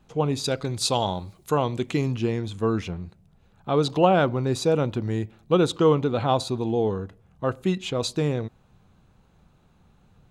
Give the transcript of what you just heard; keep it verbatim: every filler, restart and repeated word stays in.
twenty-second Psalm, from the King James Version. I was glad when they said unto me, Let us go into the house of the Lord. Our feet shall stand